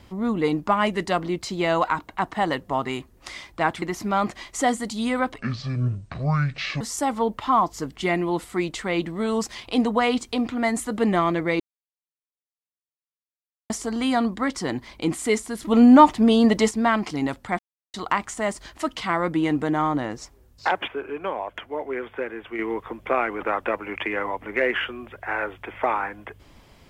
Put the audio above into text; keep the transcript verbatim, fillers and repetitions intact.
ruling by the W T O app appellate body. That this month says that Europe is in breach of several parts of general free trade rules in the way it implements the banana rate. Minister Leon Britton insists this will not mean the dismantling of preferential access for Caribbean bananas. Absolutely not. What we have said is we will comply with our W T O obligations as defined